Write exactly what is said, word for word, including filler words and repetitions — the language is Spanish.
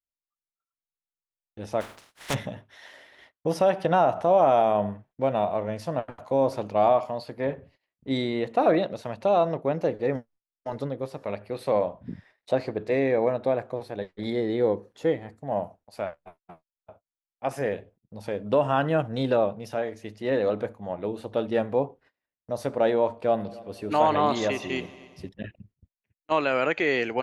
Exacto. Vos sabés que nada, estaba, bueno, organizando unas cosas, el trabajo, no sé qué, y estaba bien, o sea, me estaba dando cuenta de que hay un montón de cosas para las que uso ChatGPT o bueno, todas las cosas de la I A y digo, che, es como, o sea, hace, no sé, dos años ni lo, ni sabía que existía y de golpe es como lo uso todo el tiempo. No sé por ahí vos qué onda, tipo, si No, usás la no, I A, sí, sí. si, si tenés- No, la verdad que el